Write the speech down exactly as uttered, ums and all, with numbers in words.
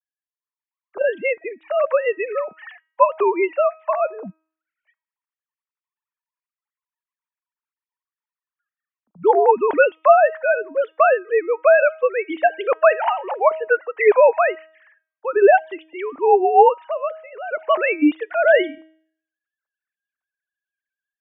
A gente estava dizendo português safado. Do, dos meus pais, cara, dos meus pais. Meu pai era flamenguista e meu pai não, não gosta de futebol, mas quando ele assistiu o jogo, o outro tava assim, lá era flamenguista, cara aí.